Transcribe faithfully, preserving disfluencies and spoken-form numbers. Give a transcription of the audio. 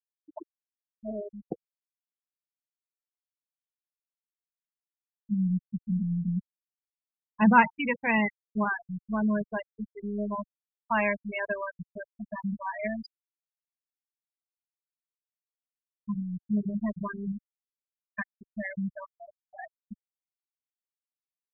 I bought two different ones. One was like just a little pliers, and the other one was the bend pliers. Um, maybe I had one actually pair of them, but